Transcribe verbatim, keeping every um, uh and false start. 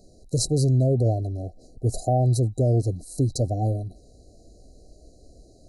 This was a noble animal, with horns of gold and feet of iron.